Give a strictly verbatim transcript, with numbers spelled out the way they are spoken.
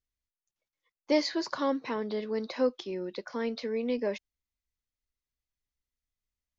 This was compounded when Tokyu declined to renegotiate.